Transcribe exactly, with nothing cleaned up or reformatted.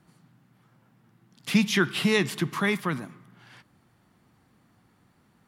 Teach your kids to pray for them.